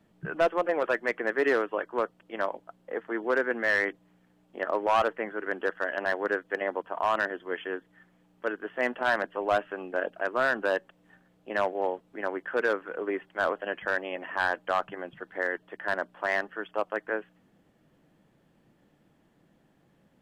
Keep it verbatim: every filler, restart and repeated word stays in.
that's one thing with like making the video is like, look, you know, if we would have been married, you know, a lot of things would have been different, and I would have been able to honor his wishes. But at the same time, it's a lesson that I learned that, you know, well, you know, we could have at least met with an attorney and had documents prepared to kind of plan for stuff like this.